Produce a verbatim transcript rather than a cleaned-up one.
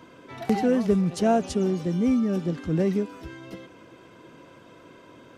Eso desde muchachos, desde niños, del colegio.